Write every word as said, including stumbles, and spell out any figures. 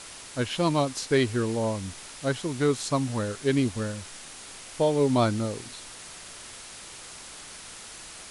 I shall not stay here long. I shall go somewhere, anywhere. Follow my nose.